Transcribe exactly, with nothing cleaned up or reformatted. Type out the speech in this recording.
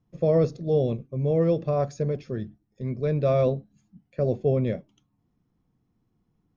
Forest Lawn Memorial Park Cemetery in Glendale, California.